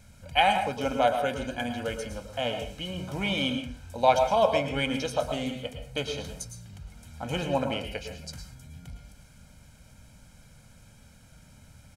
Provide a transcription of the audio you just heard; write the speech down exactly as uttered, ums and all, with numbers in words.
F, we're driven by a fridge with an energy rating of A. Being green, a large part of being green is just like being efficient. And who doesn't want to be efficient?